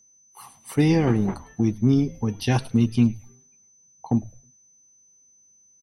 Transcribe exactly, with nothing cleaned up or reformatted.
Flirting with me was just making